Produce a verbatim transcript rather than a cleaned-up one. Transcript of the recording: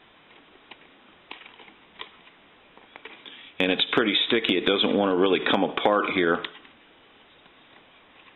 And it's pretty sticky. It doesn't want to really come apart here.